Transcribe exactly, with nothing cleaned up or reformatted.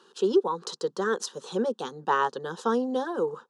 She wanted to dance with him again bad enough, I know.